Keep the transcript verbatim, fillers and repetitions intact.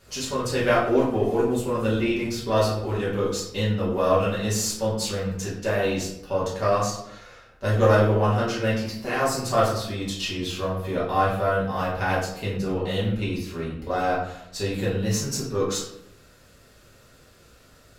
Just want to tell you about Audible. Audible is one of the leading suppliers of audiobooks in the world, and it is sponsoring today's podcast. They've got over one hundred eighty thousand titles for you to choose from for your iPhone, iPad, Kindle, M P three player, so you can listen to books